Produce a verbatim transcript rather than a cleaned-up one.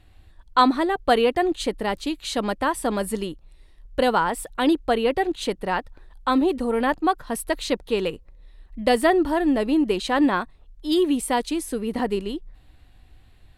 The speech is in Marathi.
आम्हाला पर्यटन क्षेत्राची क्षमता समजली, प्रवास आणि पर्यटन क्षेत्रात आम्ही धोरणात्मक हस्तक्षेप केले, डझनभर नवीन देशांना ई व्हिसाची सुविधा दिली,